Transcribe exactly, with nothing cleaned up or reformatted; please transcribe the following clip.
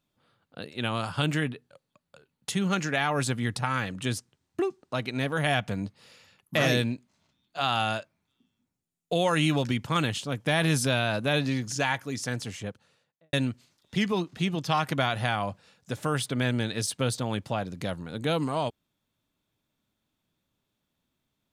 uh, you know, a hundred, two hundred hours of your time, just bloop, like it never happened. Right. And, uh, or you will be punished. Like that is, uh, that is exactly censorship. And people, people talk about how the First Amendment is supposed to only apply to the government. The government, oh,